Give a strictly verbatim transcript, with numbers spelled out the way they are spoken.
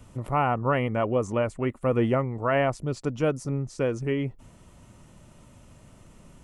Fine rain that was last week for the young grass, Mister Judson, says he.